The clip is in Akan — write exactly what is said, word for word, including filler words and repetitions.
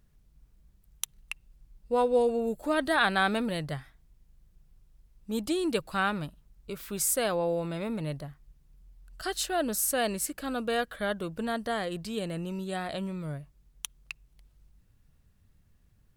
Wɔwɔ wuwukua da anaa memene da? Me din de Kwame, efiri sɛ wɔwɔ me memene da. Ka kyerɛ no sɛ ne sika no bɛyɛ krado bena da a edi yɛn anim yi ara anwummere.